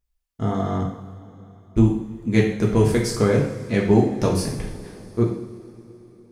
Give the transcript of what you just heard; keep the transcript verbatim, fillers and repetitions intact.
uh, to get the perfect square above one thousand.